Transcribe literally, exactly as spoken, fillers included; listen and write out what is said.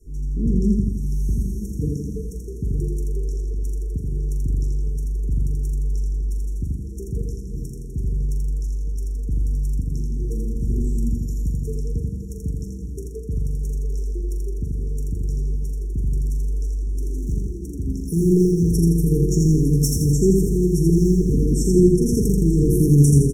Just a couple of